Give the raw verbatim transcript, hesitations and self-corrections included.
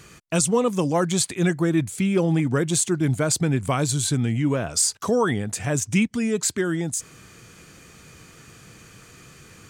As one of the largest integrated fee-only registered investment advisors in the U S, Corient has deeply experienced